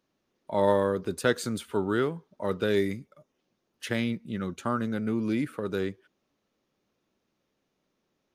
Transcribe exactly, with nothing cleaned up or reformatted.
Are the Texans for real? Are they change, you know, turning a new leaf? Are they